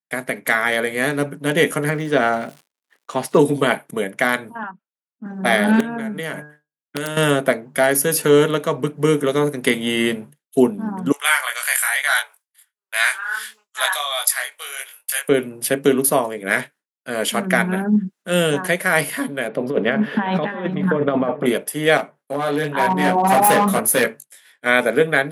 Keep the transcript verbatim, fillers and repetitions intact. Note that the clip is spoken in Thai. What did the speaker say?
การแต่งกาย อะไรเงี้ย ณ ณเดชน์ค่อนข้างที่จะ คอสตูม อะเหมือนกัน ค่ะ อืแต่เรื่องนั้นเนี่ย ม เออ แต่งกายเสื้อเชิ้ต แล้วก็บึก ๆ แล้วก็กางเกงยีนส์ หุ่น ค่ะ รูปร่างอะไรก็คล้าย ๆ กันนะ อ๋อ คแล้่วะ ก็ใช้ปืน ใช้ปืน ใช้ปืนลูกซองอีกนะ เออ ช็อตกันน่ะ อืม เออ คล้าย ๆ กันน่ะ ตรงส่วนเนี้ย คล้าย ๆ เขากก็ัเลยน มีคค่ะ นเอามาเปรียบเทียบ เพราะว่าเรื่องอ๋นั้นเนี่ย คอนเซปต์ อ คอนเซปต์ อ่า แต่เรื่องนั้น